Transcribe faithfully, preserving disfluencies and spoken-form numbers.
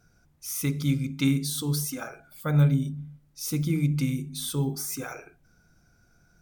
Sécurité sociale. Finally, sécurité sociale.